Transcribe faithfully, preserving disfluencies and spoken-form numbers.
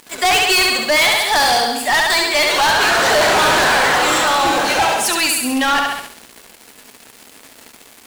They give the best hugs. I think that's why people put him on her, you know. So he's not